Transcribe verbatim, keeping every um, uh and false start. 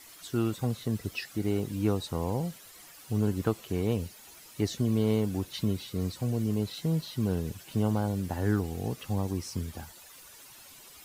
수 성신 대축일에 이어서 오늘 이렇게 예수님의 모친이신 성모님의 신심을 기념하는 날로 정하고 있습니다.